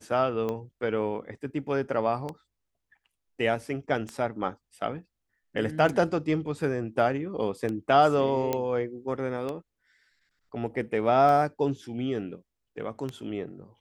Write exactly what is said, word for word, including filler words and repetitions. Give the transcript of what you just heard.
cansado, pero este tipo de trabajos te hacen cansar más, ¿sabes? El estar Mm, tanto tiempo sedentario o sí, sentado en un ordenador, como que te va consumiendo, te va consumiendo.